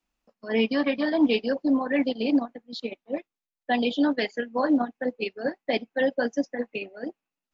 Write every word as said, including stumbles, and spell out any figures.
Radio radial and radiofemoral delay not appreciated. Condition of vessel wall not palpable. Peripheral pulses palpable.